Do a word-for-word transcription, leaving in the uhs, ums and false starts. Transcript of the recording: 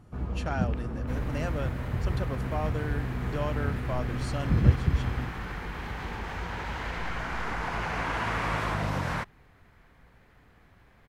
child in them. When they have a some type of father-daughter, father-son relationship.